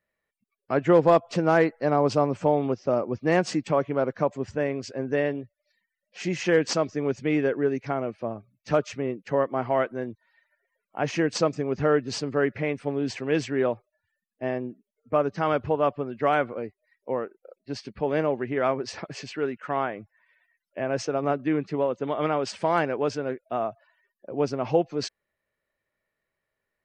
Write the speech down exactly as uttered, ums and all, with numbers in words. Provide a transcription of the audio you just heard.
I drove up tonight, and I was on the phone with uh, with Nancy talking about a couple of things, and then she shared something with me that really kind of uh, touched me and tore at my heart, and then I shared something with her, just some very painful news from Israel, and by the time I pulled up on the driveway, or just to pull in over here, I was, I was just really crying, and I said, I'm not doing too well at the moment. I mean, I was fine. It wasn't a, uh, it wasn't a hopeless